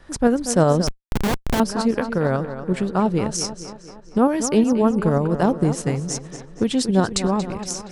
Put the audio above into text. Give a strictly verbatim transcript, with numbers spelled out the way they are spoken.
by themselves constitute a girl, which was obvious. Nor is any one girl without these things, which is not too obvious.